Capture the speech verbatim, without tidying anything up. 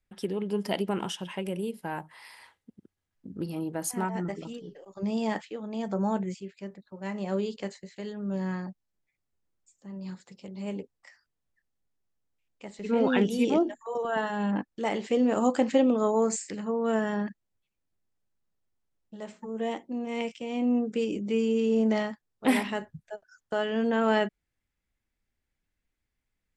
دول دول تقريبا اشهر حاجة ليه، ف يعني لا لا، بسمعهم ده على في طول. أغنية في أغنية دمار دي بجد بتوجعني قوي، كانت في فيلم آه، استني هفتكرها لك. كانت في اسمه فيلم ليه اللي انتيمو. هو، لا الفيلم هو كان فيلم الغواص اللي هو لا فراقنا كان بإيدينا ولا حتى اخترنا.